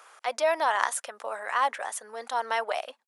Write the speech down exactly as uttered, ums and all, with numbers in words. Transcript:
I dare not ask him for her address and went on my way.